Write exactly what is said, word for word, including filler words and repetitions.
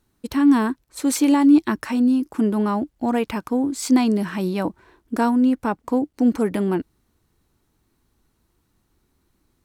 बिथाङा सुशीलानि आखाइनि खुन्दुङाव अरायथाखौ सिनायनो हायैयाव गावनि पापखौ बुंफोरदोंमोन।